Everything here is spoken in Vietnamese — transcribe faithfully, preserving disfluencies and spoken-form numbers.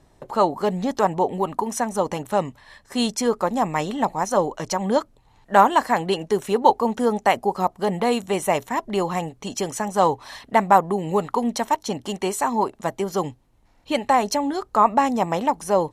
nhập khẩu gần như toàn bộ nguồn cung xăng dầu thành phẩm khi chưa có nhà máy lọc hóa dầu ở trong nước. Đó là khẳng định từ phía Bộ Công Thương tại cuộc họp gần đây về giải pháp điều hành thị trường xăng dầu, đảm bảo đủ nguồn cung cho phát triển kinh tế xã hội và tiêu dùng. Hiện tại trong nước có ba nhà máy lọc dầu